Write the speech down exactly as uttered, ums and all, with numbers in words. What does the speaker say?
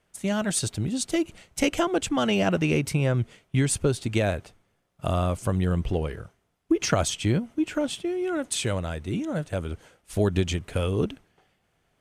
It's the honor system. You just take take how much money out of the A T M you're supposed to get uh, from your employer. We trust you. We trust you. You don't have to show an I D. You don't have to have a four-digit code.